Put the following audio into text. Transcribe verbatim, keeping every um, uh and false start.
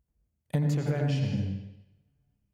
Intervention.